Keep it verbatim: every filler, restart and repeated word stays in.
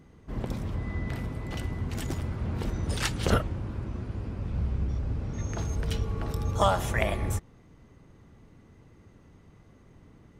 Poor friends.